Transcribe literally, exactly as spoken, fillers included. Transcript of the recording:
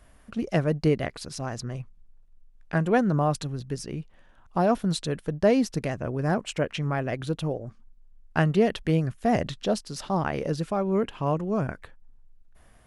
ever did exercise me, and when the master was busy, I often stood for days together without stretching my legs at all, and yet being fed just as high as if I were at hard work.